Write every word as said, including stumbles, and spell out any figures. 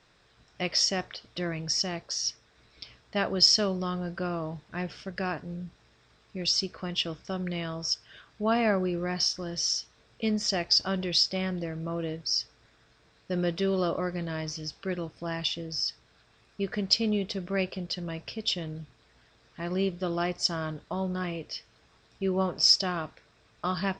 Except during sex. That was so long ago, I've forgotten. Your sequential thumbnails. Why are we restless? Insects understand their motives. The medulla organizes brittle flashes. You continue to break into my kitchen. I leave the lights on all night. You won't stop. I'll have